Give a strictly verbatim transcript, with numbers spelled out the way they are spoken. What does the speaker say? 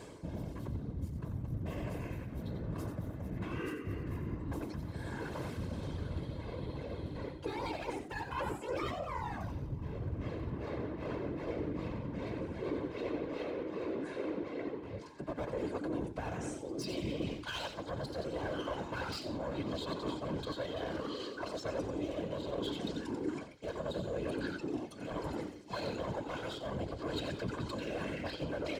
Imagínate